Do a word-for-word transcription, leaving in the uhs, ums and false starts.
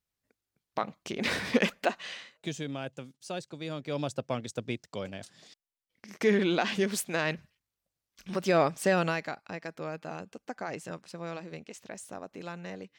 pankkiin. että... Kysymään, että saisiko vihonkin omasta pankista bitcoineja? Kyllä, just näin. Mutta joo, se on aika, aika tuota, totta kai se, on, se voi olla hyvinkin stressaava tilanne, eli